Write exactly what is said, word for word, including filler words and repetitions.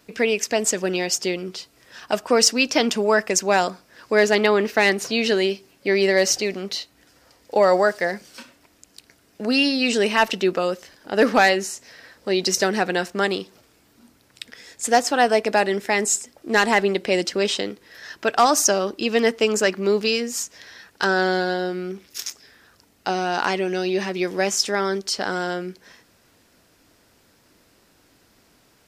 Pretty expensive when you're a student. Of course, we tend to work as well, whereas I know in France, usually you're either a student or a worker. We usually have to do both, otherwise, well, you just don't have enough money. So that's what I like about in France, not having to pay the tuition. But also, even at things like movies, um, uh, I don't know, you have your restaurant, um,